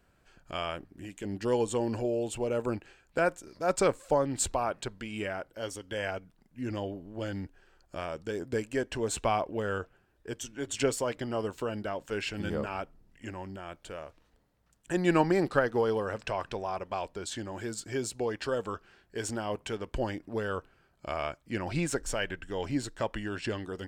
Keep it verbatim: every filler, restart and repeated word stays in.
Uh, he can drill his own holes, whatever. And that's, that's a fun spot to be at as a dad, you know, when uh, they, they get to a spot where it's, it's just like another friend out fishing and yep. not, you know, not, uh, and, you know, me and Craig Euler have talked a lot about this. You know, his, his boy Trevor is now to the point where, uh, you know, he's excited to go. He's a couple years younger than